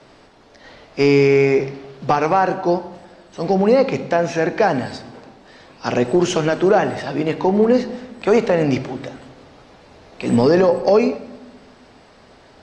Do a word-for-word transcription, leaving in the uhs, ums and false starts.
eh, Barbarco, son comunidades que están cercanas a recursos naturales, a bienes comunes, que hoy están en disputa. Que el modelo hoy